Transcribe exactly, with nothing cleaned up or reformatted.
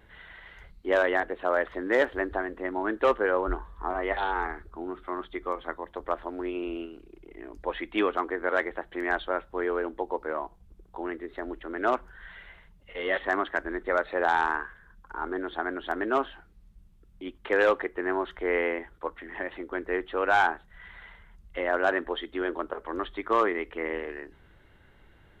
y ahora ya empezaba a descender lentamente de momento, pero bueno, ahora ya con unos pronósticos a corto plazo muy eh, positivos, aunque es verdad que estas primeras horas puede llover un poco, pero con una intensidad mucho menor. Eh, ya sabemos que la tendencia va a ser a, a menos, a menos, a menos, y creo que tenemos que, por primera vez en cincuenta y ocho horas, eh, hablar en positivo en cuanto al pronóstico y de que